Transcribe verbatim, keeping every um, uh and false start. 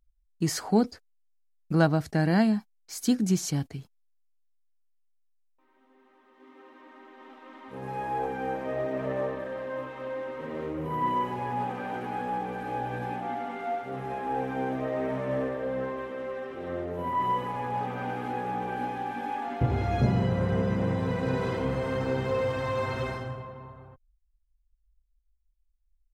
Исход, глава вторая, стих десятый.